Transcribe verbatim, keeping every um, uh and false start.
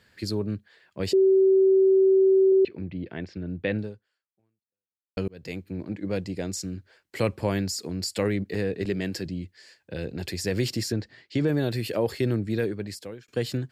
Episoden euch um die einzelnen Bände darüber denken und über die ganzen Plotpoints und Story-Elemente, die äh, natürlich sehr wichtig sind. Hier werden wir natürlich auch hin und wieder über die Story sprechen,